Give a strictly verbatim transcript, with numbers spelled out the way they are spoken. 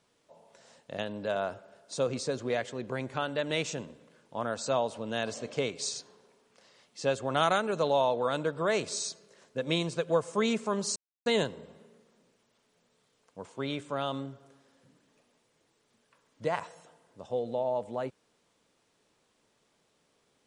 And uh, so he says we actually bring condemnation on ourselves when that is the case. He says we're not under the law, we're under grace. That means that we're free from sin. We're free from death, the whole law of life.